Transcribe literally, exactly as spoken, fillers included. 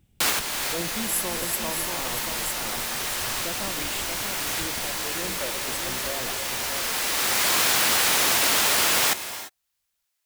When he saw the storm cloud from the sky, Jaka wished he would have remembered his umbrella.